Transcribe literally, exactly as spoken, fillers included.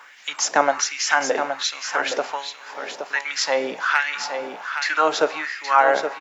It's Camency Sunday. First of all, first of all, let me say hi, say hi to those of you who are